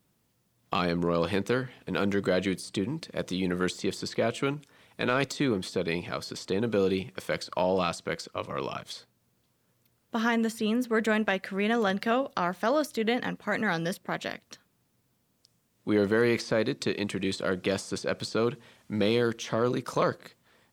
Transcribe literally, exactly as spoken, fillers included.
I am Royal Hinther, an undergraduate student at the University of Saskatchewan, and I too am studying how sustainability affects all aspects of our lives. Behind the scenes, we're joined by Karina Lenko, our fellow student and partner on this project. We are very excited to introduce our guest this episode, Mayor Charlie Clark.